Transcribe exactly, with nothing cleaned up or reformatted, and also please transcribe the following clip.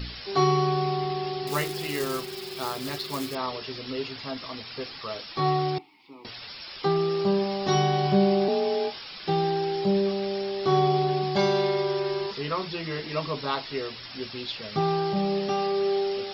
right to your uh, next one down, which is a major tenth on the fifth fret. So. So you don't do your, you don't go back to your your B string.